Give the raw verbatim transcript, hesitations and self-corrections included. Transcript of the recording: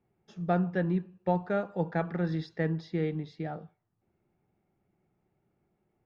van tenir poca o cap resistència inicial.